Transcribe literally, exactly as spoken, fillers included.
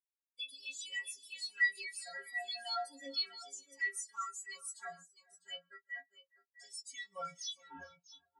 Sticky issue execution, my dear sir. The amount of the damage is six times cost next turn. Next play, perfect. It's too much.